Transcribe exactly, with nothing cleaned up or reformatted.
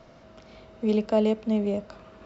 великолепный век